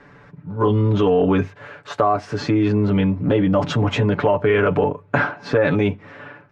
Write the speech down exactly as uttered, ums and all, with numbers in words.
runs or with starts to seasons. I mean, maybe not so much in the Klopp era, but certainly